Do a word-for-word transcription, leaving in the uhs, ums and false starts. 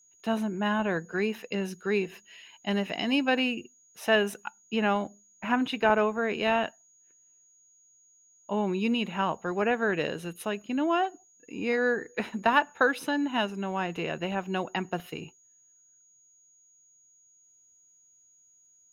It doesn't matter. Grief is grief. And if anybody says, you know, haven't you got over it yet? Oh, you need help or whatever it is. It's like, you know what? You're that person has no idea. They have no empathy.